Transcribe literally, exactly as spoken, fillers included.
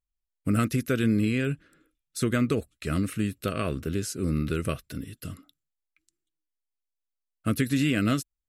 Och när han tittade ner såg han dockan flyta alldeles under vattenytan. Han tyckte genast